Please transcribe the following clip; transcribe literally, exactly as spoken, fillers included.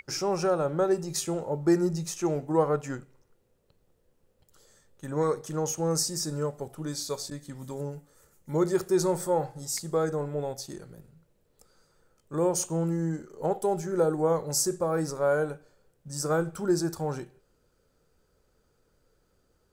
changea la malédiction en bénédiction, gloire à Dieu. Qu'il en soit ainsi, Seigneur, pour tous les sorciers qui voudront maudire tes enfants, ici-bas et dans le monde entier. Amen. Lorsqu'on eut entendu la loi, on sépara Israël, d'Israël tous les étrangers.